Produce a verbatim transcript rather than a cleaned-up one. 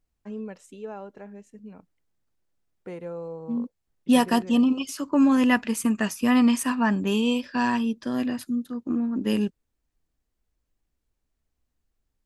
más inmersiva, otras veces no. Mm. Pero Y yo creo acá que tienen eso como de la presentación en esas bandejas y todo el asunto como del